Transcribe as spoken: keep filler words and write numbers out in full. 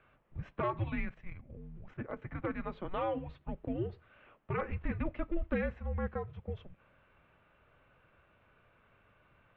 o Estado lê-se a Secretaria Nacional, os PROCONs, para entender o que acontece no mercado de consumo.